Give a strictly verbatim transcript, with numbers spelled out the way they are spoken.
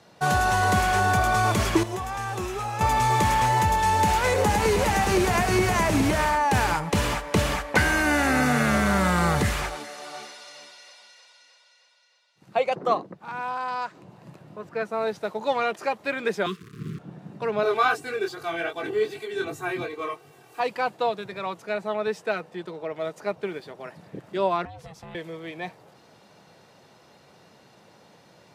はいカット。あーお疲れ様でした。ここまだ使ってるんでしょ。これまだ回してるんでしょカメラ。これミュージックビデオの最後にこの「はいカット」って言ってから「お疲れ様でした」っていうとここれまだ使ってるでしょこれ。要は エムブイ ね。